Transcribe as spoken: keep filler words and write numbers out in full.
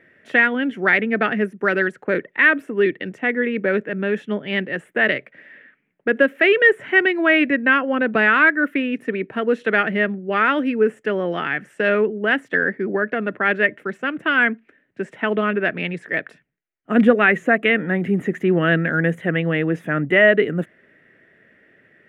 challenge writing about his brother's, quote, absolute integrity, both emotional and aesthetic. But the famous Hemingway did not want a biography to be published about him while he was still alive. So Lester, who worked on the project for some time, just held on to that manuscript. On July second, nineteen sixty-one, Ernest Hemingway was found dead in the